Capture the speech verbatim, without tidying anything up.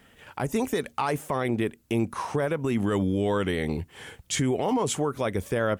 I think that I find it incredibly rewarding to almost work like a therapist